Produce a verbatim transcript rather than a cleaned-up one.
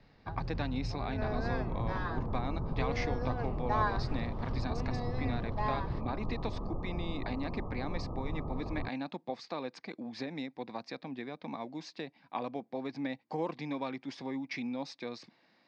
A teda niesla aj názov Urbán. Ďalšou takou bola vlastne partizánska skupina Repta. Mali tieto skupiny aj nejaké priame spojenie, povedzme, aj na to povstalecké územie po dvadsiatom deviatom auguste? Alebo povedzme, koordinovali tú svoju činnosť?